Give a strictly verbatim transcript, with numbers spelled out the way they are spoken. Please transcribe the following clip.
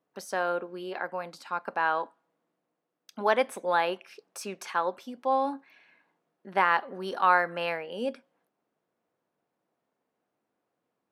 episode, we are going to talk about what it's like to tell people that we are married